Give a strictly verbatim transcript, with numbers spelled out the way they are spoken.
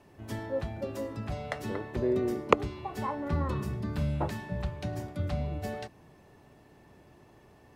그래.